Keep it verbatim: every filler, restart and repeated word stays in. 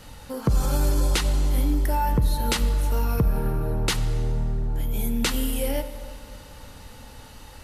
And got so far, but in the end